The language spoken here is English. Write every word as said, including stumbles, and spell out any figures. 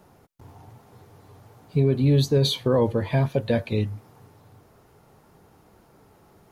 He would use this for over half a decade.